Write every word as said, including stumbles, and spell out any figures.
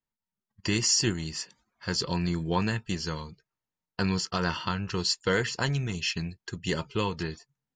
This series has only one episode, and was Alejandro's first animation to be uploaded.